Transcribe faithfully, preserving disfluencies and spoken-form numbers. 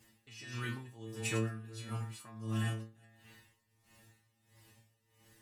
Removal of the children as runners from the land.